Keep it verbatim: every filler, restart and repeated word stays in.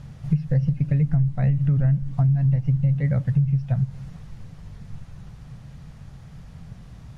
is specifically compiled to run on the designated operating system.